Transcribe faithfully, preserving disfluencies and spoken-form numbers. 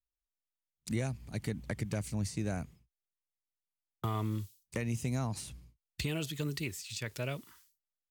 Yeah, I could I could definitely see that. Um, Anything else? Pianos Become the Teeth. Did you check that out?